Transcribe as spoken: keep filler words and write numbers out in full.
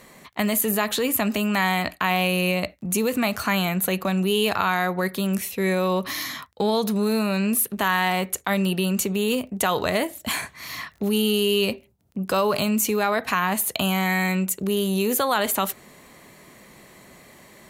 And this is actually something that I do with my clients. Like when we are working through old wounds that are needing to be dealt with, we go into our past and we use a lot of self